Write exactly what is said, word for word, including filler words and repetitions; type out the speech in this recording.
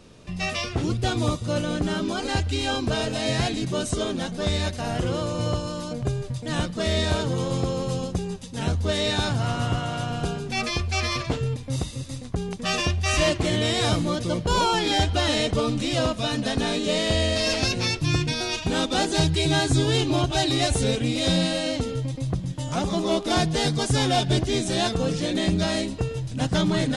Uta mokolo na mona kiombala ya liboso na kwea karo na kwea ho na kwea ha sekele ya moto poye ba ebongi ovanda na ye na bazaki na zui mobali ya serie akongoka te kosala betize ya kojene ngai na kamwe